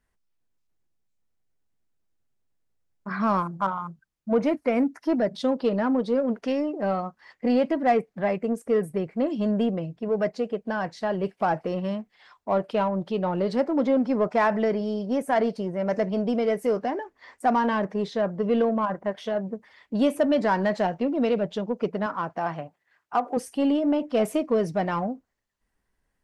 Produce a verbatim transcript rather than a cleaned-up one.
हाँ हाँ। मुझे टेंथ के बच्चों के ना, मुझे उनके क्रिएटिव राइटिंग स्किल्स देखने हिंदी में, कि वो बच्चे कितना अच्छा लिख पाते हैं और क्या उनकी नॉलेज है। तो मुझे उनकी वोकैबलरी, ये सारी चीजें, मतलब हिंदी में जैसे होता है ना, समानार्थी शब्द, विलोमार्थक शब्द, ये सब मैं जानना चाहती हूँ कि मेरे बच्चों को कितना आता है। अब उसके लिए मैं कैसे क्विज बनाऊं?